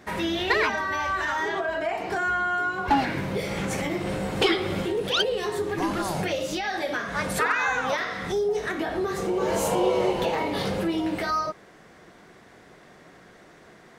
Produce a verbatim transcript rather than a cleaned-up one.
Bola beko. Sekarang ini kayaknya yang super duper spesial deh, Mak. Soalnya ini ada emas-emasnya, kayak ada sprinkle.